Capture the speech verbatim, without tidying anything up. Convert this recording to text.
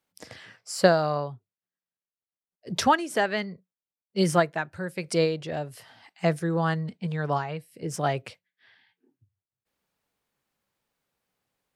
So twenty-seven is like that perfect age of everyone in your life is like